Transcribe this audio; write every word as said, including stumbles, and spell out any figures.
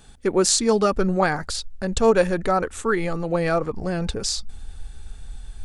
It was sealed up in wax, and Toda had got it free on the way out of Atlantis.